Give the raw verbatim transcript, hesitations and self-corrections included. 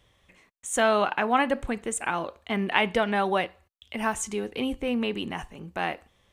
So I wanted to point this out, and I don't know what it has to do with anything, maybe nothing, but